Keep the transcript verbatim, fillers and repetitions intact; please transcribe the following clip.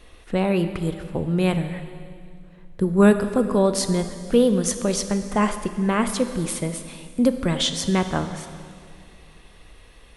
Very beautiful mirror. The work of a goldsmith famous for his fantastic masterpieces in the precious metals.